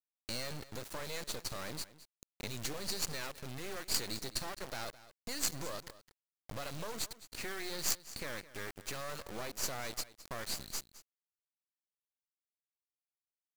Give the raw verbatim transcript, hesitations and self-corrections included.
and the Financial Times, and he joins us now from New York City to talk about his book about a most curious character, John Whitesides Parsons.